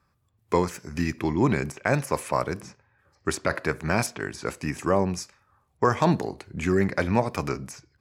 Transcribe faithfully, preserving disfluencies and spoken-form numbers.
Both the Tulunids and Saffarids, respective masters of these realms, were humbled during Al-Mu'tadid's